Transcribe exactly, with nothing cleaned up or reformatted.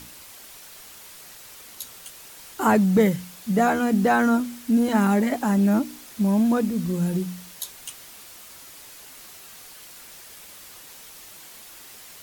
Àgbẹ̀ darandaran ni Ààrẹ àná Muhammadu Buhari.